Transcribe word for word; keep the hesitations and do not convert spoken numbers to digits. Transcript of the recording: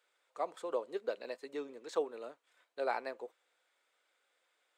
có một số đồ nhất định anh em sẽ dư những cái xu này nữa, nên là anh em cũng